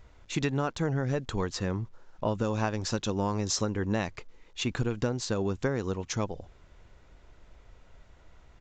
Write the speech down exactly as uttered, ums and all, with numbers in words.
She did not turn her head towards him, although, having such a long and slender neck, she could have done so with very little trouble.